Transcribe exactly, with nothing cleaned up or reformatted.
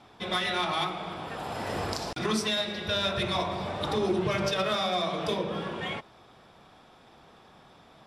Baiklah. Seterusnya kita tengok itu upacara untuk